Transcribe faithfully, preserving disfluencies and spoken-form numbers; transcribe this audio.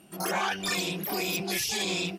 Run, mean, clean machine.